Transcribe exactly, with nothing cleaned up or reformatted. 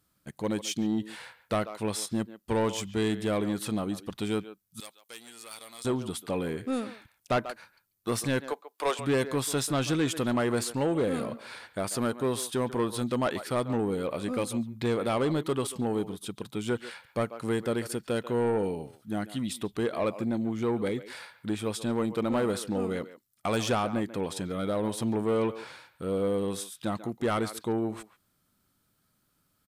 nekonečný, tak vlastně proč by dělali něco navíc, protože za peníze za hranáře už dostali. Hmm. Tak vlastně jako proč by jako se snažili, že to nemají ve smlouvě, jo. Já jsem jako s těma producentama xkrát mluvil a říkal jsem, dávejme to do smlouvy, prostě, protože pak vy tady chcete jako nějaký výstupy, ale ty nemůžou být, když vlastně oni to nemají ve smlouvě. Ale žádnej to vlastně. Nedávno jsem mluvil uh, s nějakou píáristkou